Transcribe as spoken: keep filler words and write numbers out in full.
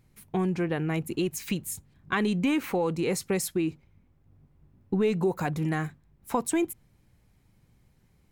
hundred ninety-eight feet, and e dey for the expressway wey go Kaduna. For twenty